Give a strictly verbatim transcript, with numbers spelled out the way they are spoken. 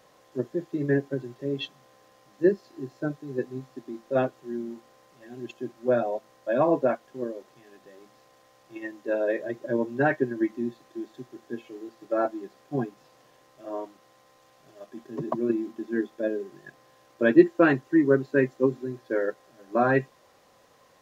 for a fifteen minute presentation. This is something that needs to be thought through and understood well by all doctoral candidates, and uh, I, I am not going to reduce it to a superficial list of obvious points um, uh, because it really deserves better than that. But I did find three websites. Those links are, are live.